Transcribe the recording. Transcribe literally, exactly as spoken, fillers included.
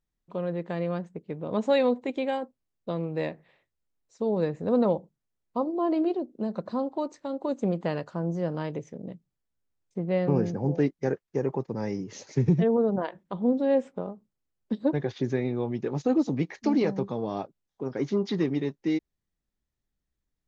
この時間ありましたけど、まあそういう目的があったんで、そうですね。でもでも、あんまり見る、なんか観光地観光地みたいな感じじゃないですよね。自そうですね。本然を、当にやる、やることないですね。やることない。あ、本当ですか？なんか自然を見て、まあそれこそビクトリアとうんうん。かは、なんか一日で見れて、